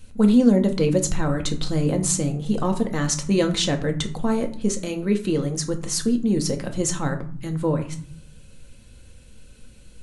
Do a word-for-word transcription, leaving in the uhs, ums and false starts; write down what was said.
When he learned of David's power to play and sing, he often asked the young shepherd to quiet his angry feelings with the sweet music of his harp and voice.